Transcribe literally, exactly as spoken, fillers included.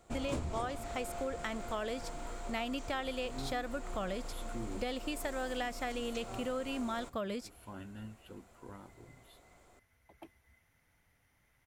ഇതിലെ boys high school and college, നൈനിറ്റാളിലെ Sherwood college, Delhi സർവകലാശാലയിലെ കിരോരി മാൽ college,